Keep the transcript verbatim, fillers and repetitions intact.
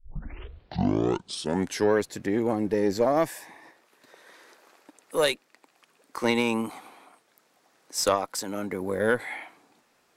Some chores to do on days off, like cleaning socks and underwear